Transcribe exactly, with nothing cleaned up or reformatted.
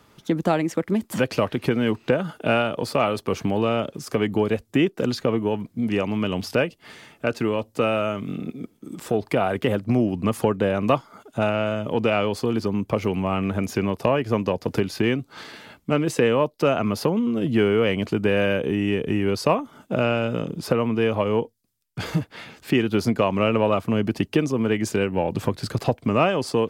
ikke betalingskortet mitt. Det er klart det kunne gjort det, eh, og så er det spørsmålet, skal vi gå rett dit, eller skal vi gå via noen mellomsteg? Jeg tror at eh, folket er ikke helt modne for det enda, eh, og det er jo også litt sånn personvernhensyn å ta, ikke sant, datatilsyn. Men vi ser jo at Amazon gjør jo egentlig det i, i U S A, eh, selv om de har jo fire tusen kameraer eller hva det er for noe i butikken som registrerer hva du faktisk har tatt med deg, og så